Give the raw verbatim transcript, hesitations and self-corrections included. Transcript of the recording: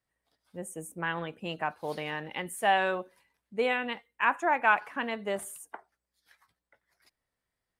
This is my only pink I pulled in. And so then after I got kind of this